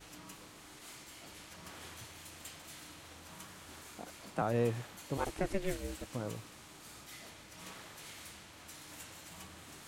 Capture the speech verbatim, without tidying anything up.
Tá, é. Tomara que você se divirta com ela.